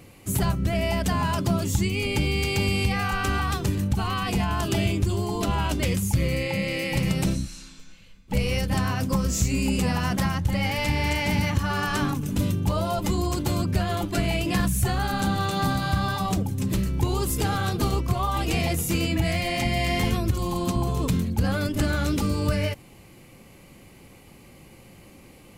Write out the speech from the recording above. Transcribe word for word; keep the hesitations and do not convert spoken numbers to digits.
Essa pedagogia vai além do A B C. Pedagogia da terra, povo do campo em ação, buscando conhecimento, plantando